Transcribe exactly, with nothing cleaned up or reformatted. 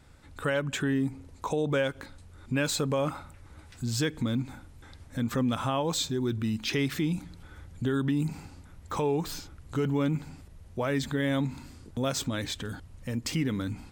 Crabtree, Colbeck, Neseba, Zickman, and from the House it would be Chafee, Derby, Koth, Goodwin, Weisgram, Lesmeister, and Tiedemann.